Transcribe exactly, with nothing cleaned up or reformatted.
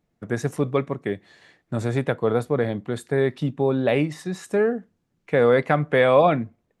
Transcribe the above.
de ese fútbol porque no sé si te acuerdas, por ejemplo, este equipo Leicester quedó de campeón.